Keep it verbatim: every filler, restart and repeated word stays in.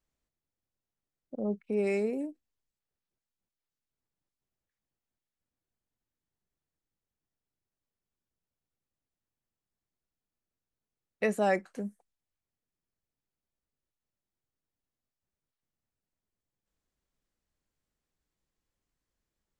Ok. Exacto.